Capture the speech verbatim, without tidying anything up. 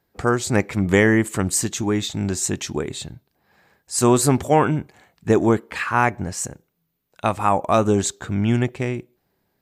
person that can vary from situation to situation. So it's important that we're cognizant of how others communicate,